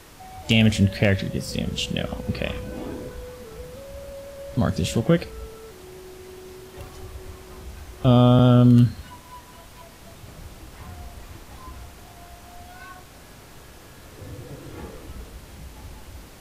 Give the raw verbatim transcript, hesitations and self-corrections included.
Damage and character gets damaged. No. Okay. Mark this real quick. Um...